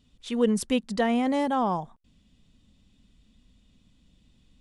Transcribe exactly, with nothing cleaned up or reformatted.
She wouldn't speak to Diana at all.